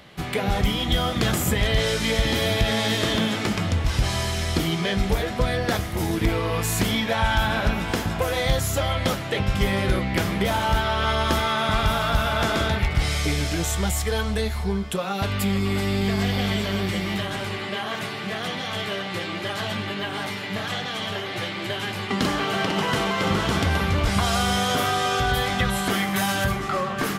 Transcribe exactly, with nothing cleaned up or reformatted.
Cariño me hace bien y me envuelvo en la curiosidad, por eso no te quiero cambiar. El Dios más grande junto a ti. Ay, yo soy blanco,